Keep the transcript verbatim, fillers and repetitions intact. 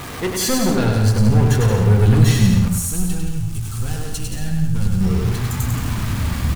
It symbolizes the motor of revolution, freedom, equality and brotherhood.